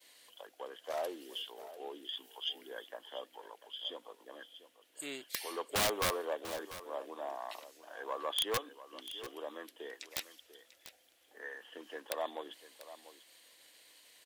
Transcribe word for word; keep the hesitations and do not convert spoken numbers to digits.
tal cual está, y eso hoy es imposible de alcanzar por la oposición prácticamente. Sí. Con lo cual va a haber alguna, alguna, alguna evaluación, y seguramente, seguramente eh, se intentará modificar